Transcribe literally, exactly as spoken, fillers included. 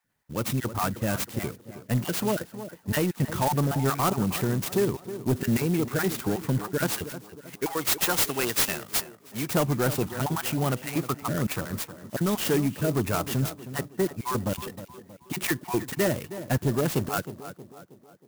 What's in your podcast queue? And guess what? Now you can call them on your auto insurance too, with the Name Your Price tool from Progressive. It works just the way it sounds. You tell Progressive how much you want to pay for car insurance, and they'll show you coverage options that fit your budget. Get your quote today at progressive dot com.